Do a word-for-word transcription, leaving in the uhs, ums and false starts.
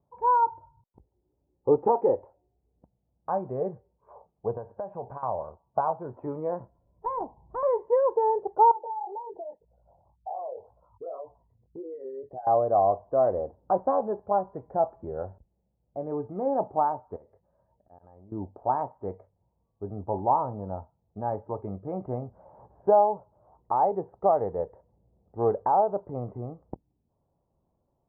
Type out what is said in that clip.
Up. Who took it? I did. With a special power. Bowser Junior Hey, how did you get into Combat Atlantis? Oh, well, here's how it all started. I found this plastic cup here, and it was made of plastic. And I knew plastic wouldn't belong in a nice-looking painting, so I discarded it, threw it out of the painting,